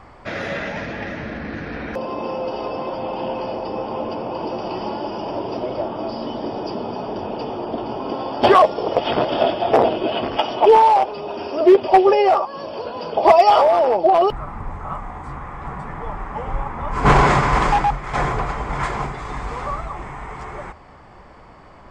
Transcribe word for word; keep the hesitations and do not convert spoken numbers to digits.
哇！你通力啊！快呀！我。